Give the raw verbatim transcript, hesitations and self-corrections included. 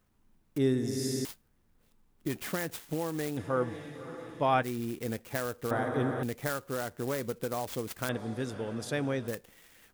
is you know, transforming her body in a character act, in, in a character actor way, but that also is kind of invisible in the same way that